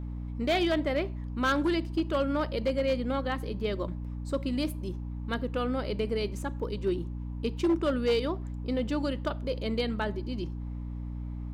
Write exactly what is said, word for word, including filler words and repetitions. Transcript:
nde yontere ma ngule kiki tolno e degré nogas e jeegom soki lesdi maki tolno e degré sappo e joyi e cimtol weeyo ina jogori tobde e nden balde didi